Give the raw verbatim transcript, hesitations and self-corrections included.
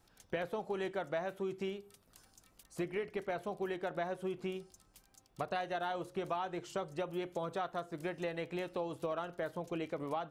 पैसों को लेकर बहस हुई थी, सिगरेट के पैसों को लेकर बहस हुई थी। बताया जा रहा है उसके बाद एक शख्स जब ये पहुंचा था सिगरेट लेने के लिए तो उस दौरान पैसों को लेकर विवाद